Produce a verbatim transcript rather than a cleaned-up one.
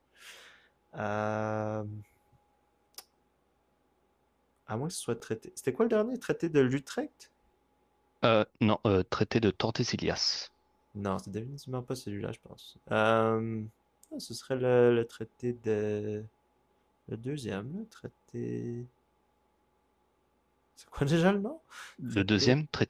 Euh, à moins que ce soit traité. C'était quoi le dernier? Traité de l'Utrecht? Euh, non, euh, traité de Tordesillas. Non, c'est définitivement pas celui-là, je pense. Euh, ah, ce serait le, le traité de... Le deuxième, le traité... C'est quoi déjà le nom? Le Traité... deuxième, trai-